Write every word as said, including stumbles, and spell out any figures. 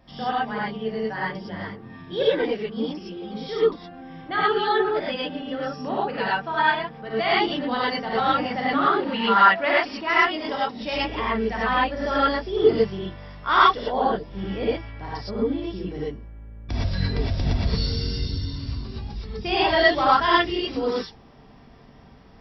Short might be a disadvantage man, even if it means he can shoot. Now we all know that there can be no smoke without fire, but then even one is along against an amount would be hard pressed to carry the Doctor Check and Mister Hyde persona seamlessly. After all, he is but only a human. Say hello to our country's most